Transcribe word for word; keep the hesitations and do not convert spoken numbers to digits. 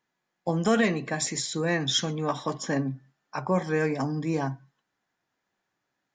Ondoren ikasi zuen soinua jotzen, akordeoi handia.